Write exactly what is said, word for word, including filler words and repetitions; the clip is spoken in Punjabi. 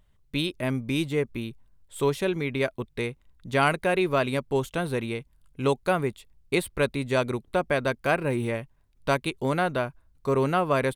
ਪੀ ਐੱਮ ਬੀ ਜੇ ਪੀ ਸੋਸ਼ਲ ਮੀਡੀਆ ਉੱਤੇ ਜਾਣਕਾਰੀ ਵਾਲੀਆਂ ਪੋਸਟਾਂ ਜ਼ਰੀਏ ਲੋਕਾਂ ਵਿੱਚ ਇਸ ਪ੍ਰਤੀ ਜਾਗਰੂਕਤਾ ਪੈਦਾ ਕਰ ਰਹੀ ਹੈ ਤਾਂ ਕਿ ਉਨ੍ਹਾਂ ਦਾ ਕੋਰੋਨਾ ਵਾਇਰਸ